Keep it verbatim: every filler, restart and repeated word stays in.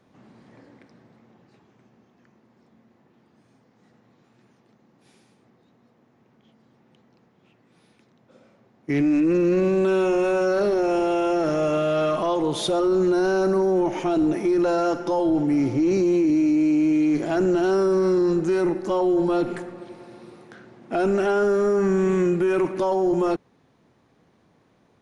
إنا أرسلنا نوحا إلى قومه أن أنذر قومك أن أنذر قومك